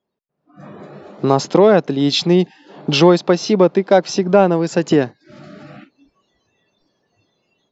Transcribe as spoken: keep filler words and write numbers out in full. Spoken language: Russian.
Настрой отличный. Джой, спасибо, ты как всегда на высоте.